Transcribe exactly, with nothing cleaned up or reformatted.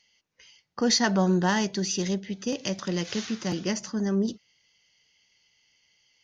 Cochabamba est aussi réputée être la capitale gastronomique.